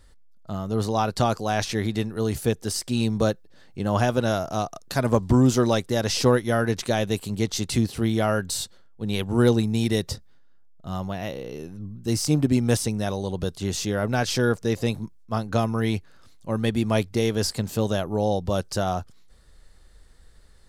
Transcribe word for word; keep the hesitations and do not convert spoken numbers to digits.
Uh, there was a lot of talk last year. He didn't really fit the scheme, but you know, having a, a kind of a bruiser like that, a short yardage guy that can get you two, three yards when you really need it, um, I, they seem to be missing that a little bit this year. I'm not sure if they think Montgomery or maybe Mike Davis can fill that role, but uh,